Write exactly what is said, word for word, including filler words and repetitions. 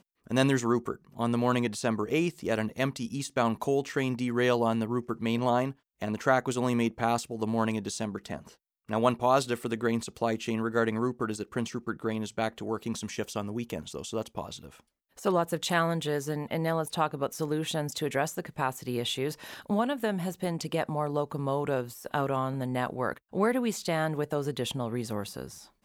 And then there's Rupert. On the morning of December eighth, he had an empty eastbound coal train derail on the Rupert main line, and the track was only made passable the morning of December tenth. Now, one positive for the grain supply chain regarding Rupert is that Prince Rupert Grain is back to working some shifts on the weekends, though, so that's positive. So lots of challenges, and, and now let's talk about solutions to address the capacity issues. One of them has been to get more locomotives out on the network. Where do we stand with those additional resources?